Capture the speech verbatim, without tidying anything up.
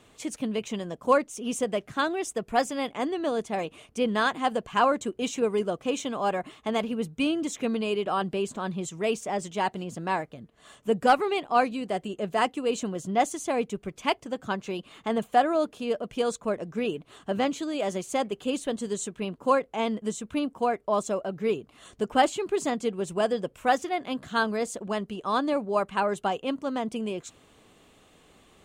His conviction in the courts, he said that Congress, the president, and the military did not have the power to issue a relocation order and that he was being discriminated on based on his race as a Japanese American. The government argued that the evacuation was necessary to protect the country, and the Federal Appeals Court agreed. Eventually, as I said, the case went to the Supreme Court, and the Supreme Court also agreed. The question presented was whether the president and Congress went beyond their war powers by implementing the ex-